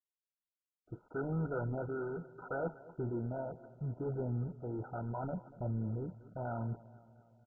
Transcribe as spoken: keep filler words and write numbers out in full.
The strings are never pressed to the neck, giving a harmonic and unique sound.